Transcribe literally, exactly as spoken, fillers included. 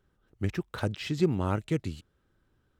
مےٚ چھ خدشہ ز مارکیٹ